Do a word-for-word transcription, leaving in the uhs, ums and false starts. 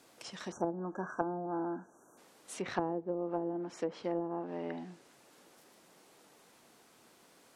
כשחשבנו ככה על השיחה הזו ועל הנושא שלה, ו...